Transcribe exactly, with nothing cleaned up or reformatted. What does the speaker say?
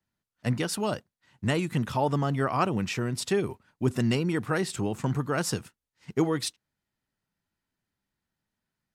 And guess what? Now you can call them on your auto insurance too with the Name Your Price tool from Progressive. It works